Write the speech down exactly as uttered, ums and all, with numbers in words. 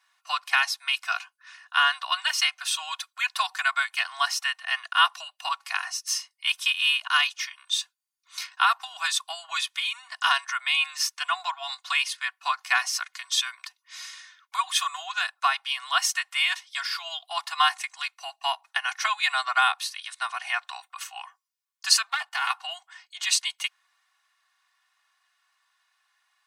Podcast Maker, and on this episode we're talking about getting listed in Apple Podcasts, aka iTunes. Apple has always been and remains the number one place where podcasts are consumed. We also know that by being listed there, your show will automatically pop up in a trillion other apps that you've never heard of before. To submit to Apple, you just need to